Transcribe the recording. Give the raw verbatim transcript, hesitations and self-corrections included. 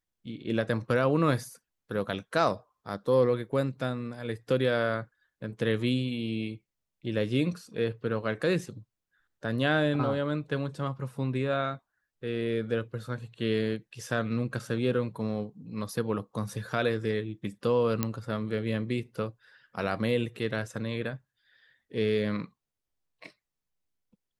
Y, y la temporada uno es, pero calcado, a todo lo que cuentan a la historia entre Vi y, y la Jinx, es pero calcadísimo. Te añaden, Ah, obviamente, mucha más profundidad eh, de los personajes que quizás nunca se vieron, como, no sé, por los concejales del Piltover, nunca se habían visto, a la Mel, que era esa negra. Eh,